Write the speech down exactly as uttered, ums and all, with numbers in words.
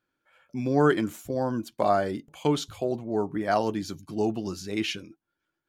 more informed by post-Cold War realities of globalization